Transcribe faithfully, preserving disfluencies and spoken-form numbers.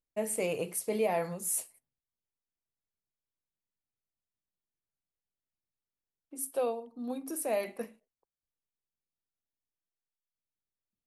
Eu sei, Expelliarmus. Estou muito certa.